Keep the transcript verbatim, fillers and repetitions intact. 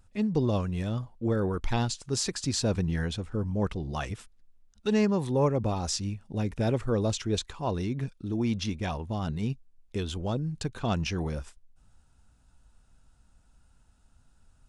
In Bologna, where were passed the sixty-seven years of her mortal life, the name of Laura Bassi, like that of her illustrious colleague, Luigi Galvani, is one to conjure with.